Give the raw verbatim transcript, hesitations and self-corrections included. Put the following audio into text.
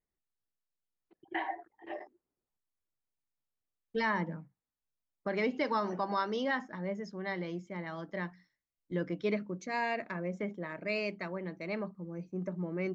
Claro. Porque, viste, como, como amigas, a veces una le dice a la otra lo que quiere escuchar, a veces la reta, bueno, tenemos como distintos momentos.